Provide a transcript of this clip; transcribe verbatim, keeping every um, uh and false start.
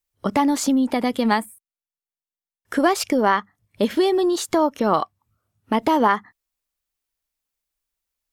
お楽しみいただけます。詳しくは エフエム 西東京または